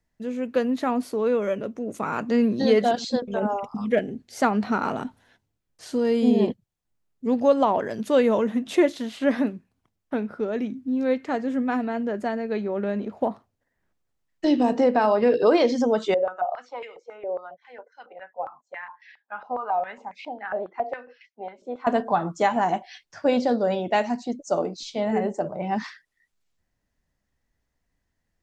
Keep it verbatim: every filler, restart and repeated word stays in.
就是跟上所有人的步伐，但也只是的，是的，能调整向他了。所嗯，以，如果老人坐游轮，确实是很很合理，因为他就是慢慢的在那个游轮里晃。对吧？对吧？我就我也是这么觉得的。而且有些游轮它有特别的管家，然后老人想去哪里，他就联系他的管家来推着轮椅带他去走一圈，还是怎么样？